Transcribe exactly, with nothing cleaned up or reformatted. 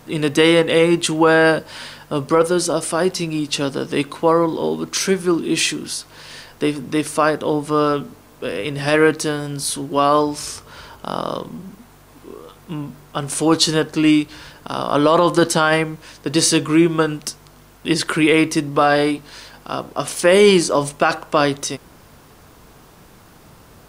In a day and age where uh, brothers are fighting each other, they quarrel over trivial issues. They, they fight over inheritance, wealth. Um, unfortunately, uh, a lot of the time the disagreement is created by uh, a phase of backbiting.